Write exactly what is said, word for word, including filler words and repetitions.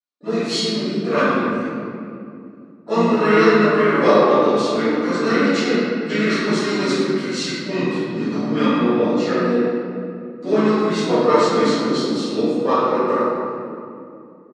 Мы все неправильные. Он мгновенно прервал потом свое красноречие и лишь после нескольких секунд недоуменного молчания понял весьма простой смысл слов Паттера Брауна.